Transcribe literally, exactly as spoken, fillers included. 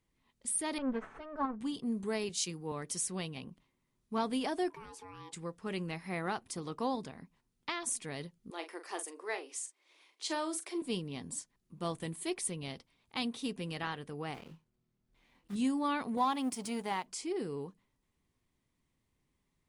setting the single wheaten braid she wore to swinging. While the other girls were putting their hair up to look older, Astrid, like her cousin Grace, chose convenience, both in fixing it and keeping it out of the way. You aren't wanting to do that too?